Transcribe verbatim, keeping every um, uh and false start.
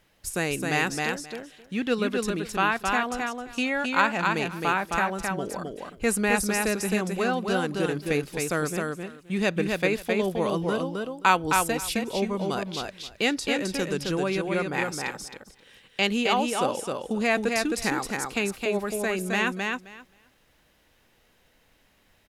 saying, saying Master, Master, you delivered, you delivered to me five, five talents. talents. Here, Here I have I made have five, five talents, talents more. more. His master, His master said to him, Well done, good and faithful, faithful servant. You have been, you have faithful, been faithful over a little. little. I will I will set, set you over much. much. Enter, Enter into the joy, joy of your master. master. And he, and also, he also, who had who the two, two talents, talents, came forward saying, Master,